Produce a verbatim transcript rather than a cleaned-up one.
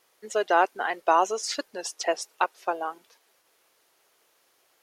Soldaten einen Basis-Fitness-Test abverlangt.